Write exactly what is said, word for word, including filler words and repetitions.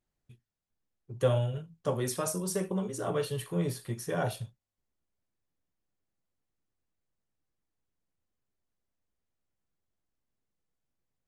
Então, talvez faça você economizar bastante com isso. O que que você acha?